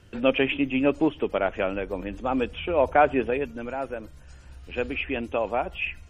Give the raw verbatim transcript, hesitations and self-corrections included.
Jednocześnie Dzień Odpustu Parafialnego, więc mamy trzy okazje za jednym razem, żeby świętować.